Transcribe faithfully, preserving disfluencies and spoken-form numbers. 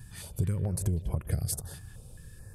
They don't want to do a podcast.